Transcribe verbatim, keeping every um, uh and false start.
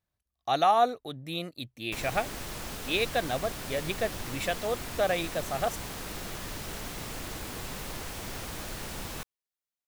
अलाल् उद्दीन् इत्येषः एकनवत्यधिकद्विशतोत्तरैकसहस्र